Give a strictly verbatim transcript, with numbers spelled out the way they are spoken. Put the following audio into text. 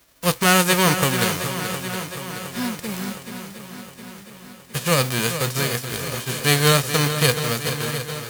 Ott már azért van probléma. Hát igen. És rohadt bűnös volt az egész bűnös, és végül azt hiszem, hogy kértem ezért.